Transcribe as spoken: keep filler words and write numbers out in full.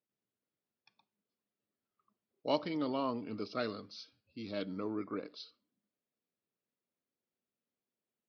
Walking along in the silence, he had no regrets.